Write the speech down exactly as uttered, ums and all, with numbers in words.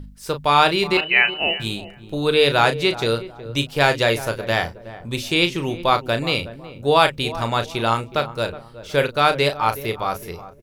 सपारी दे गी पूरे राज्य च दिक्खेआ जाई सकदा ऐ, बशेश रूपा कन्नै गुवाहाटी थमां शिलांग तक्कर सड़का दे आस्सै-पास्सै।